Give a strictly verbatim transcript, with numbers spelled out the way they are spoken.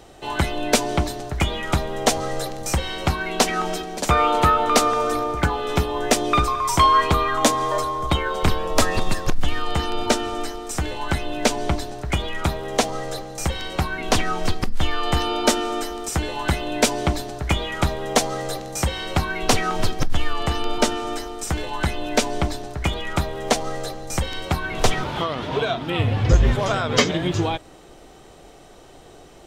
Man, ready for having it.